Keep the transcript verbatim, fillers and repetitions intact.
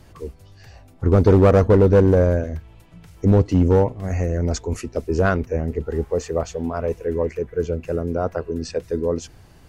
Per quanto riguarda quello del emotivo, è una sconfitta pesante, anche perché poi si va a sommare ai tre gol che hai preso anche all'andata, quindi sette gol